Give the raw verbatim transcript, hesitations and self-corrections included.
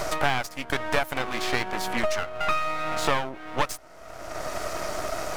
past, he could definitely shape his future. So what's